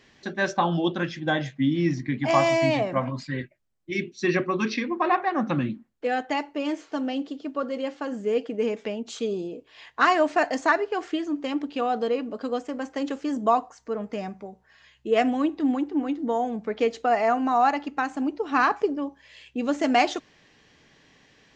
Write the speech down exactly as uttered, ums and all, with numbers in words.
você testar uma outra atividade física que faça é... sentido para você e seja produtivo, vale a pena também. Eu até penso também o que, que poderia fazer, que de repente... Ah, eu fa... sabe que eu fiz um tempo que eu adorei, que eu gostei bastante, eu fiz boxe por um tempo. E é muito, muito, muito bom, porque tipo, é uma hora que passa muito rápido e você mexe